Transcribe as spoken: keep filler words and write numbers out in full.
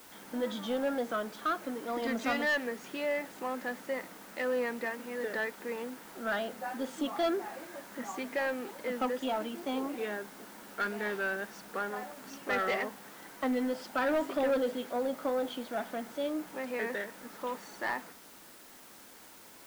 And the jejunum is on top, and the ilium is on the... Jejunum is here, small intestine, ilium down here, the dark green. Right. The cecum? The cecum is the pokey outy thing? Yeah, under the spinal spiral. Right there. And then the spiral cecum. colon is the only colon she's referencing. Right here, right there. This whole sac.